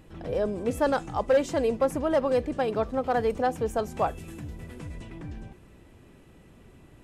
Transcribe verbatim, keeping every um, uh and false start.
Mission operation impossible एवं एथि पई गठन करा जायतिला स्पेशल स्क्वाड।